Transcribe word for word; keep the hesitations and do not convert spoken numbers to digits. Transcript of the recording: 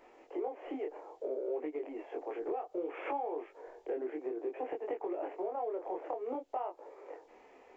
Effectivement, si on, on légalise ce projet de loi, on change la logique des adoptions, c'est-à-dire qu'à ce moment-là, on la transforme non pas